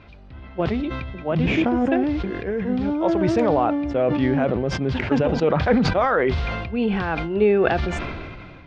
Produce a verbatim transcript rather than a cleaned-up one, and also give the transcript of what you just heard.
What are you? What did you say? Also, we sing a lot, so if you haven't listened to this first episode, I'm sorry. We have new episodes.